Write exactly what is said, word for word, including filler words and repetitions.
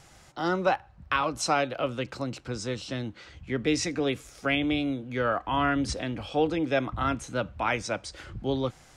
On the outside of the clinch position, you're basically framing your arms and holding them onto the biceps. Will look